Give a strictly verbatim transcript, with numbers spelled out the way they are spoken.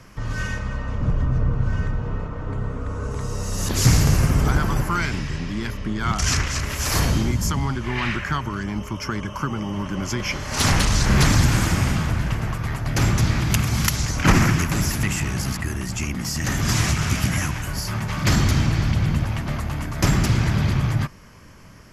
I have a friend in the F B I. We need someone to go undercover and infiltrate a criminal organization. If this Fisher is as good as Jamie says, he can help us.